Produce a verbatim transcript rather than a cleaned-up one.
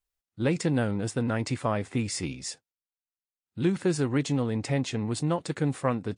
later known as the ninety-five Theses. Luther's original intention was not to confront the